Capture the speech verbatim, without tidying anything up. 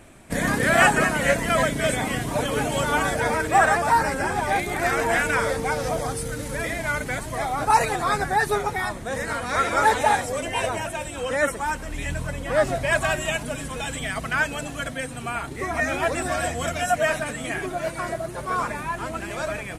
பேசாதீங்கன்னு சொல்லி சொல்லாதீங்க. அப்ப நாங்க வந்து உங்ககிட்ட பேசணுமா? ஒருவேளை பேசாதீங்க.